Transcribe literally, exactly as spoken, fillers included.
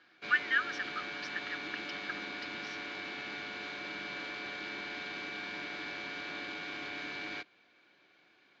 One knows, of course, that there will be difficulties.